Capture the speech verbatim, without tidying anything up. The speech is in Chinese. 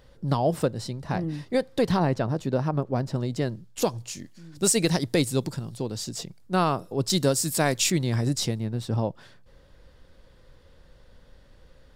脑粉的心态、嗯、因为对他来讲他觉得他们完成了一件壮举、嗯、这是一个他一辈子都不可能做的事情。那我记得是在去年还是前年的时候，